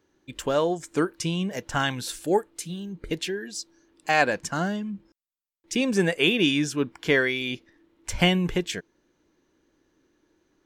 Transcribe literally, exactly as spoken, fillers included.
twelve, thirteen, at times fourteen pitchers at a time. Teams in the eighties would carry ten pitchers.